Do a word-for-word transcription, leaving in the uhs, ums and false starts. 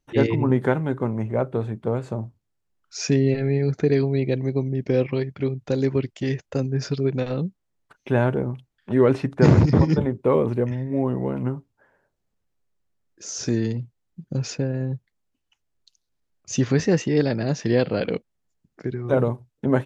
Ya Eh, comunicarme con mis gatos y todo eso. sí, a mí me gustaría comunicarme con mi perro y preguntarle por qué es tan desordenado. Claro. Igual si te responden y todo, sería muy bueno. Sí, o sea, si fuese así de la nada sería raro, pero Claro.